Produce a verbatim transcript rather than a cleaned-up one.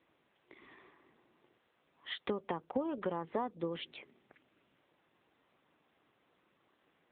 Что такое гроза-дождь?